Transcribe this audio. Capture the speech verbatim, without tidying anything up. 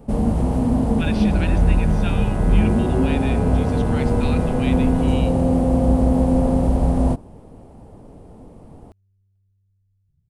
But it's just, I just think it's so beautiful the way that Jesus Christ thought, the way that he